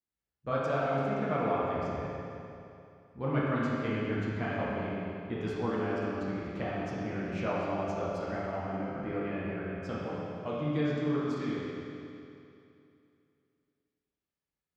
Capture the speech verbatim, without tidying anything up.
But uh, I was thinking about a lot of things today. One of my friends who came in here to kind of help me get this organized, and once we get the cabinets in here and the shelves and all that stuff, start having all my memorabilia in here. And at some point, I'll give you guys a tour of the studio.